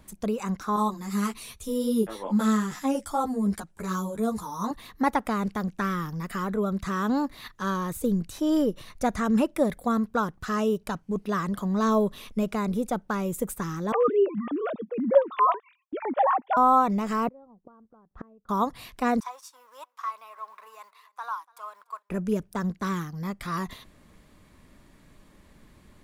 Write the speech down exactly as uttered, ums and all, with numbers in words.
สตรีอ่างทองนะคะที่มาให้ข้อมูลกับเราเรื่องของมาตรการต่างๆนะคะรวมทั้งสิ่งที่จะทำให้เกิดความปลอดภัยกับบุตรหลานของเราในการที่จะไปศึกษาแล้วก้อนนะคะเรื่องของความปลอดภัยของการใช้ชีวิตภายในโรงเรียนตลอดจนกฎระเบียบต่างๆนะคะ